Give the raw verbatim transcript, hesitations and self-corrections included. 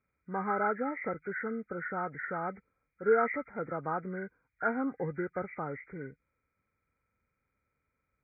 مہاراجہ کرکشن پرساد شاد ریاست حیدرآباد میں اہم عہدے پر فائز تھے۔